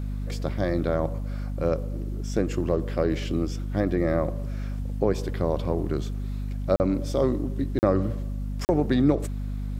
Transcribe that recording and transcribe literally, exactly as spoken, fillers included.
to hand out uh, central locations, handing out Oyster card holders. Um, so, you know, probably not